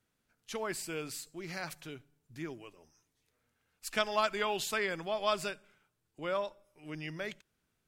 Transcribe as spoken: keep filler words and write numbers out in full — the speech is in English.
choices, we have to deal with them. It's kind of like the old saying, what was it? Well, when you make